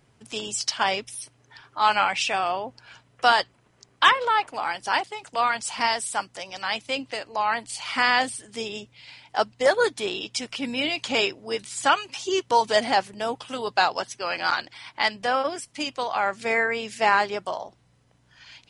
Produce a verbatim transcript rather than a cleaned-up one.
these types on our show, but I like Lawrence. I think Lawrence has something, and I think that Lawrence has the ability to communicate with some people that have no clue about what's going on, and those people are very valuable.